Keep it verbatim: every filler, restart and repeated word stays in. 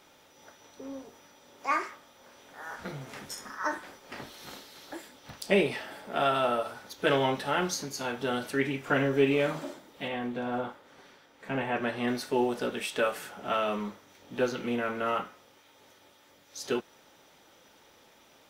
Hey, uh, it's been a long time since I've done a three D printer video, and uh, kind of had my hands full with other stuff. Um, doesn't mean I'm not still